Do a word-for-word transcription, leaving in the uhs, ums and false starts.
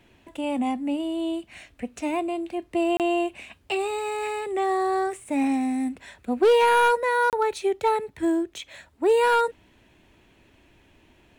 Looking at me, pretending to be innocent, but we all know what you done, Pooch. We all